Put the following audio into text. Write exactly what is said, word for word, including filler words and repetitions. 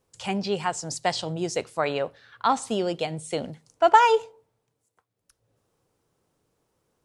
Kenji has some special music for you. I'll see you again soon. Bye-bye.